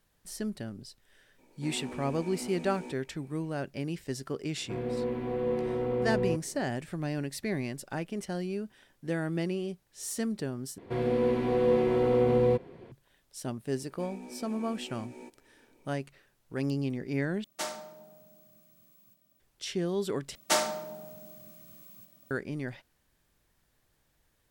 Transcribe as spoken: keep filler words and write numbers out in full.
symptoms, you should probably see a doctor to rule out any physical issues. That being said, from my own experience, I can tell you there are many symptoms, some physical, some emotional, like ringing in your ears, chills or terror in your head,